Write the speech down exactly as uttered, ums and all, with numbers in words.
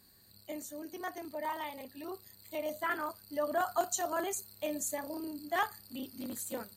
En su última temporada en el club jerezano logró ocho goles en Segunda División.